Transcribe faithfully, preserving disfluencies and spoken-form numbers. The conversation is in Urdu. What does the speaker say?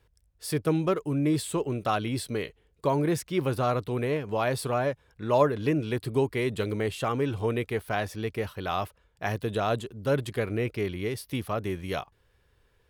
ستمبر انیس سو انتالیس میں کانگریس کی وزارتوں نے وائسرائے لارڈ لنلیتھگو کے جنگ میں شامل ہونے کے فیصلے کے خلاف احتجاج درج کرنے کے لیے استعفا دے دیا۔